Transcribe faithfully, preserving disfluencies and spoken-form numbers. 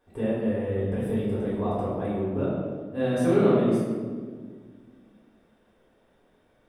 Te, eh, il preferito tra i quattro, Ayub. Eh, secondo me non l'hai mai visto.